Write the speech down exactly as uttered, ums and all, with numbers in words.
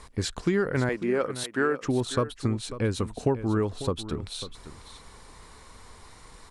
As clear an idea of spiritual substance as of corporeal substance.